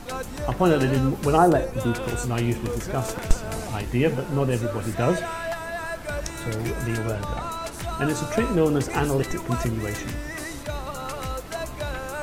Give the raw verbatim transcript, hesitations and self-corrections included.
I point out that in, when I let these courses, I usually discuss this uh, idea, but not everybody does, so be aware of that. And it's a trick known as analytic continuation.